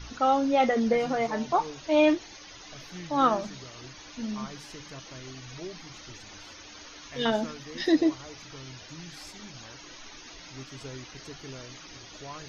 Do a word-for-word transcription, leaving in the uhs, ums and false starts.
con gia đình đều hồi hạnh phúc em. Wow. Ừ. Yeah.